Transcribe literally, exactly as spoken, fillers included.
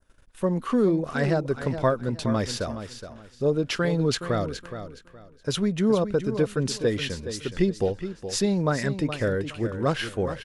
From crew, I had the compartment to myself, though the train was crowded. As we drew up at the different stations, the people, seeing my empty carriage, would rush for it,